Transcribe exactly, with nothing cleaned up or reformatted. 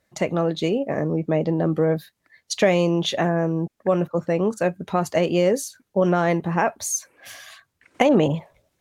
technology, and we've made a number of strange and wonderful things over the past eight years, or nine perhaps. Amy,